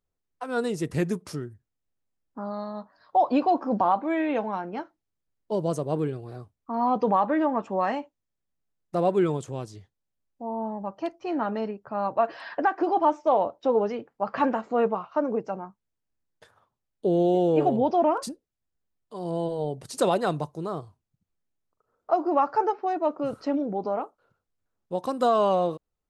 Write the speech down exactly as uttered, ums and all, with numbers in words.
하면은 이제 데드풀. 아, 어, 이거 그 마블 영화 아니야? 어, 맞아. 마블 영화야. 아, 너 마블 영화 좋아해? 나 마블 영화 좋아하지. 와, 막 캡틴 아메리카. 막, 나 그거 봤어. 저거 뭐지? 와칸다 포에버 하는 거 있잖아. 이거 오, 뭐더라? 진, 어, 진짜 많이 안 봤구나. 아, 그 와칸다 포에버 그 제목 뭐더라? 와칸다